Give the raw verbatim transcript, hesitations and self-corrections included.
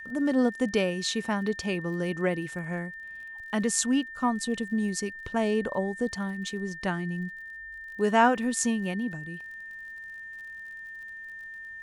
In the middle of the day she found a table laid ready for her, and a sweet concert of music played all the time she was dining, without her seeing anybody.